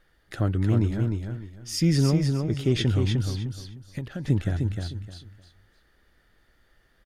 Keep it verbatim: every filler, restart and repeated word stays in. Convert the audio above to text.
condominia, condominia seasonal, seasonal vacation, vacation homes, homes, and hunting cabins. cabins.